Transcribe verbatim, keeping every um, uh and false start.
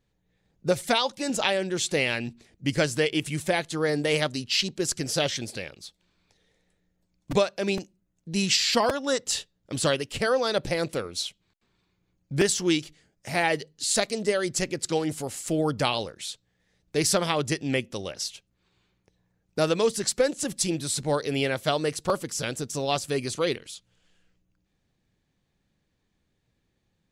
The Falcons, I understand, because they, if you factor in, they have the cheapest concession stands. But, I mean, the Charlotte, I'm sorry, the Carolina Panthers this week had secondary tickets going for four dollars. They somehow didn't make the list. Now, the most expensive team to support in the N F L makes perfect sense. It's the Las Vegas Raiders.